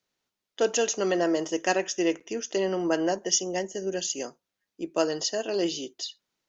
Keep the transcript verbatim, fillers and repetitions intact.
Tots els nomenaments de càrrecs directius tenen un mandat de cinc anys de duració, i poden ser reelegits.